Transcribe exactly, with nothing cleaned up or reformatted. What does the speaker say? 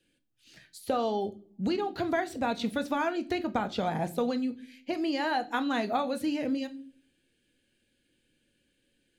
So we don't converse about you. First of all, I don't even think about your ass. So when you hit me up, I'm like, oh, was he hitting me up?